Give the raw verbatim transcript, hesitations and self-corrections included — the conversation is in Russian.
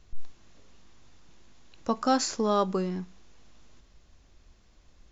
пока слабые